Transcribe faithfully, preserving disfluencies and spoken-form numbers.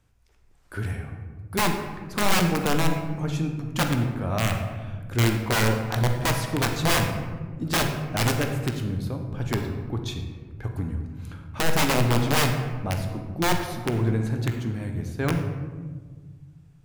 그래요. 그 성함보다는 훨씬 북적이니까 그럴 걸 알았을 것 같지만 이제 날이 따뜻해지면서 파주에도 꽃이 폈군요. 항상 얘기하지만 마스크 꼭 쓰고 오늘은 산책 좀 해야겠어요.